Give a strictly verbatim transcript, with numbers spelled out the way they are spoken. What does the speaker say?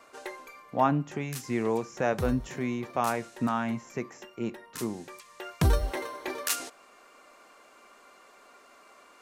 one three zero seven three five nine six eight two.